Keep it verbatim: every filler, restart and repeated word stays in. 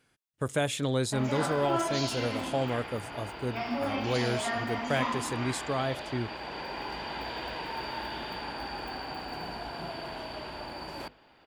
professionalism. Those are all things that are the hallmark of, of good uh, lawyers and good practice, and we strive to